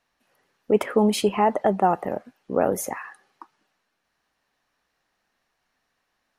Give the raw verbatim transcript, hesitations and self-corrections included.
with whom she had a daughter, Rosa.